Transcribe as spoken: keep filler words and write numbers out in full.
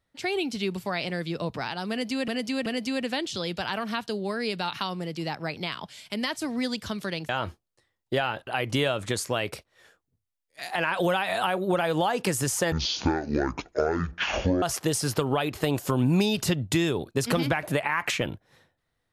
training to do before I interview Oprah, and I'm going to do it, I'm going to do it, I'm going to do it eventually, but I don't have to worry about how I'm going to do that right now. And that's a really comforting thing. Yeah. Yeah. Idea of just like, and I, what I, I, what I like is the sense that like, I trust this is the right thing for me to do. This comes mm-hmm. back to the action.